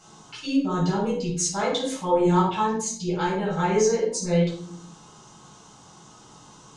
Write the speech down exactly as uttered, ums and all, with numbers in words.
Ki war damit die zweite Frau Japans, die eine Reise ins Weltall